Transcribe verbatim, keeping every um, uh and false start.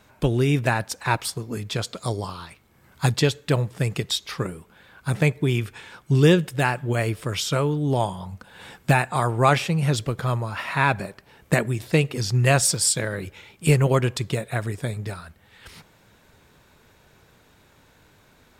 believe that's absolutely just a lie. I just don't think it's true. I think we've lived that way for so long that our rushing has become a habit that we think is necessary in order to get everything done.